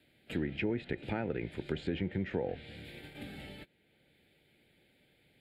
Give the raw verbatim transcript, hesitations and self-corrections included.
to read joystick piloting for precision control.